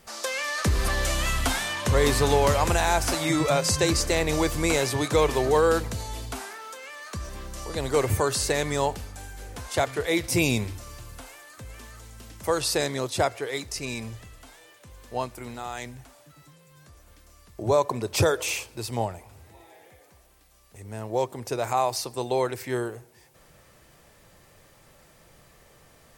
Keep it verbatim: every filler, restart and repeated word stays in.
Praise the Lord. I'm going to ask that you uh, stay standing with me as we go to the Word. We're going to go to First Samuel chapter eighteen. First Samuel chapter eighteen, one through nine. Welcome to church this morning. Amen. Welcome to the house of the Lord. If you're